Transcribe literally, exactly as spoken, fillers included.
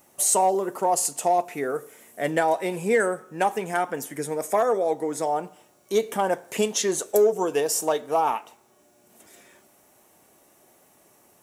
solid across the top here. And now in here, nothing happens because when the firewall goes on, it kind of pinches over this like that.